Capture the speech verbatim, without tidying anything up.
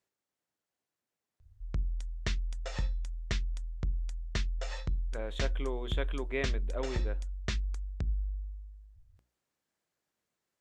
ده شكله شكله جامد قوي ده.